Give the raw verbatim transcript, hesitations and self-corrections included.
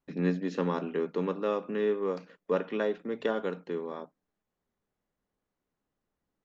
Business भी सँभाल रहे हो, तो मतलब अपने व वर्क लाइफ़ में क्या करते हो आप?